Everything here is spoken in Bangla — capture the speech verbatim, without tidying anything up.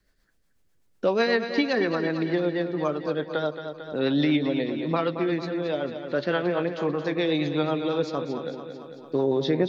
তবে ঠিক আছে, মানে নিজেও যেহেতু ভারতের একটা লি মানে ভারতীয় হিসেবে, আর তাছাড়া আমি অনেক ছোট থেকে ইস্ট বেঙ্গল ক্লাবের সাপোর্টার, তো সেক্ষেত্রে